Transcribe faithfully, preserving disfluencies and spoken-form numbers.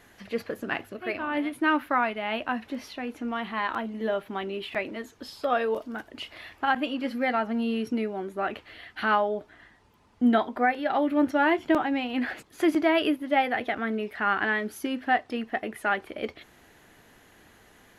I've just put some eczema cream on. Hey guys, it's now Friday. I've just straightened my hair. I love my new straighteners so much. But I think you just realise when you use new ones, like, how not great your old ones were. Do you know what I mean? So today is the day that I get my new car and I'm super duper excited.